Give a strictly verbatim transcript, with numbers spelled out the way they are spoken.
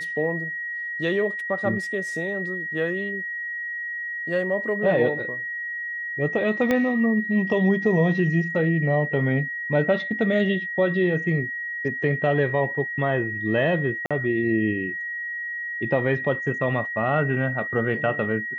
respondo. E aí eu, tipo, acabo Sim. esquecendo. E aí, e aí, maior É, problemão, eu, pô. eu, ta- eu também não, não, não tô muito longe disso aí, não, também. Mas acho que também a gente pode, assim, te- tentar levar um pouco mais leve, sabe? E, e talvez pode ser só uma fase, né? Aproveitar, Uhum. talvez